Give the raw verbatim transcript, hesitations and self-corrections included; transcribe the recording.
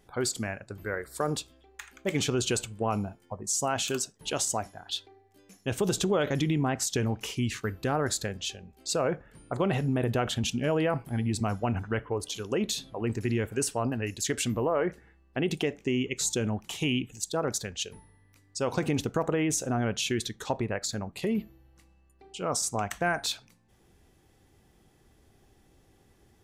postman at the very front, making sure there's just one of these slashes, just like that. Now for this to work, I do need my external key for a data extension. So I've gone ahead and made a data extension earlier. I'm going to use my one hundred records to delete. I'll link the video for this one in the description below. I need to get the external key for this data extension. So I'll click into the properties and I'm going to choose to copy that external key, just like that.